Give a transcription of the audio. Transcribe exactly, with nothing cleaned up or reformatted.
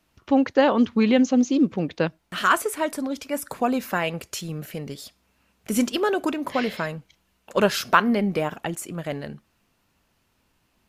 Punkte und Williams haben sieben Punkte. Haas ist halt so ein richtiges Qualifying-Team, finde ich. Die sind immer nur gut im Qualifying. Oder spannender als im Rennen.